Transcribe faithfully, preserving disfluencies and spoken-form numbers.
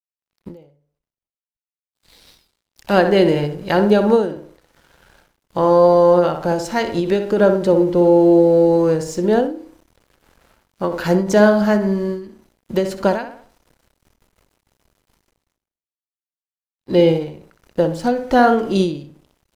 네. 아, 네네. 양념은, 어, 아까 살 이백 그램 정도였으면, 어, 간장 한 네 숟가락? 네. 그다음 설탕 이.